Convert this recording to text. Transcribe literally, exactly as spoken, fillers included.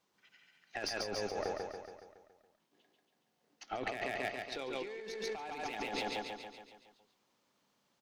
S O four. Okay, okay. So here's five examples.